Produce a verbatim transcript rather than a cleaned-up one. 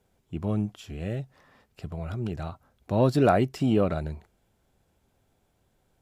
이번 주에 개봉을 합니다. 버즈 라이트이어라는